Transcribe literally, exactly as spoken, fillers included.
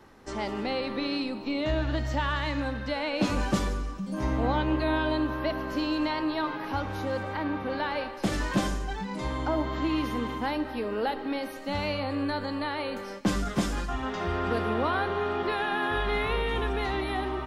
And maybe you give the time of day. One girl and fifteen and you're cultured and polite. Oh please and thank you, let me stay another night. But one